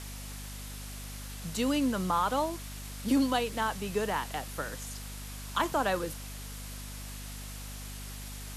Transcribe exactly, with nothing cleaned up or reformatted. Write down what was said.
Doing the model, you might not be good at at first. I thought I was